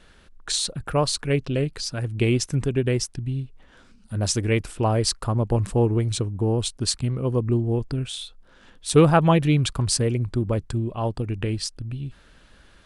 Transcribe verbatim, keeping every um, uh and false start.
across great lakes I have gazed into the days to be, and as the great flies come upon four wings of ghost to skim over blue waters, so have my dreams come sailing two by two out of the days to be.